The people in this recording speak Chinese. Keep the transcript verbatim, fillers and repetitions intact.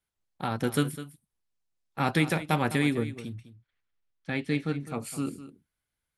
啊的政啊对大大马教育文凭，在这一份考试